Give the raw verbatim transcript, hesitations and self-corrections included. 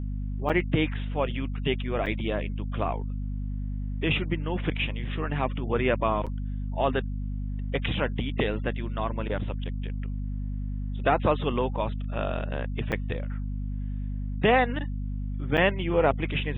what it takes for you to take your idea into cloud. There should be no friction. You shouldn't have to worry about all the extra details that you normally are subjected to. So that's also low cost uh, effect there. Then when your application is